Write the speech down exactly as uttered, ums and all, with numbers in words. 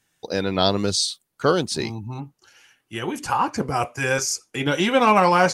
and anonymous currency. Mm-hmm. Yeah, we've talked about this, you know, even on our last